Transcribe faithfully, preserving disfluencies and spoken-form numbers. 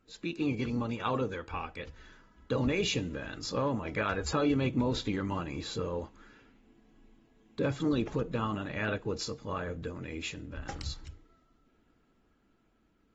Speaking of getting money out of their pocket, donation bins. Oh my God, it's how you make most of your money. So definitely put down an adequate supply of donation bins.